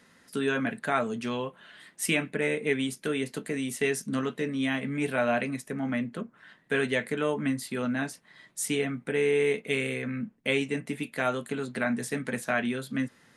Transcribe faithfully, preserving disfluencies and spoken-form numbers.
estudio de mercado. Yo siempre he visto, y esto que dices no lo tenía en mi radar en este momento, pero ya que lo mencionas, siempre eh, he identificado que los grandes empresarios